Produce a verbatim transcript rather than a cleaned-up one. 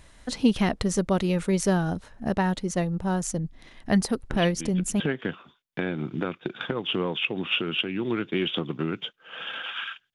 What he kept as a body of reserve about his own person and took post in Saint En dat geldt zowel soms uh, zijn jongeren het eerst aan de beurt.